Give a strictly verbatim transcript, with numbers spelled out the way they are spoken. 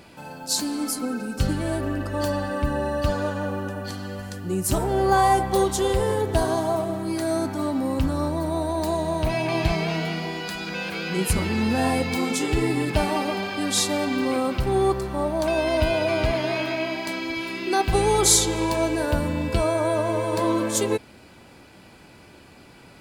仅存的天空，你从来不知道有多么浓，你从来不知道有什么不同，那不是我能够去